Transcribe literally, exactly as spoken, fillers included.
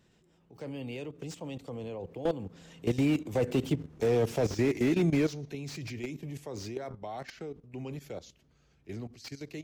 O caminhoneiro, principalmente o caminhoneiro autônomo, ele vai ter que é, fazer, ele mesmo tem esse direito de fazer a baixa do manifesto. Ele não precisa que a